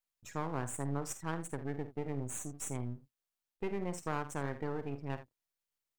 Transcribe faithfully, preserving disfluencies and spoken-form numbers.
control us, and most times the root of bitterness seeps in. Bitterness robs our ability to have